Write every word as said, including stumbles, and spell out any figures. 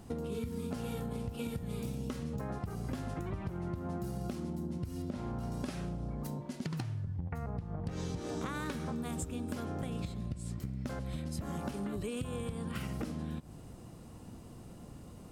So I can live